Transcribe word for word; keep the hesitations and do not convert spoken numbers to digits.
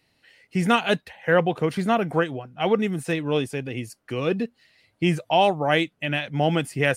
He's not a terrible coach. He's not a great one. I wouldn't even say really say that he's good. He's all right, and at moments he has